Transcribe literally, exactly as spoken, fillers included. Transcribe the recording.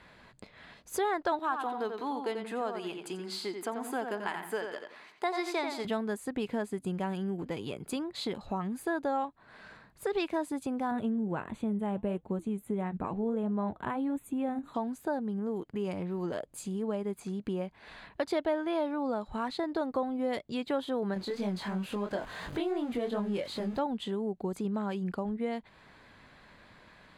虽然动画中的 Boo 跟 Joel 的眼睛是棕色跟蓝色的，但是现实中的斯皮克斯金刚鹦鹉的眼睛是黄色的哦。斯皮克斯金刚鹦鹉啊，现在被国际自然保护联盟 I U C N 红色名录列入了极危的级别，而且被列入了华盛顿公约，也就是我们之前常说的濒临绝种野生动植物国际贸易公约。